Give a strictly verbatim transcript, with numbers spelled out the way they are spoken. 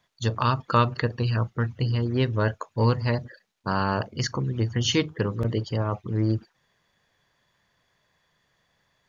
जब आप काम करते हैं, आप पढ़ते हैं, ये वर्क और है। आ, इसको मैं डिफ्रेंशिएट करूंगा। देखिए आप भी